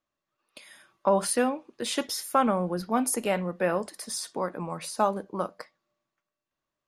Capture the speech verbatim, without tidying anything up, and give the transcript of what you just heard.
Also, the ship's funnel was once again rebuilt to sport a more solid look.